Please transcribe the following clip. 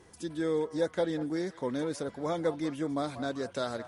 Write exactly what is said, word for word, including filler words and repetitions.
studio ya karindwi Colonel Sara ku buhanga bw'ibyuma Nadia Tahari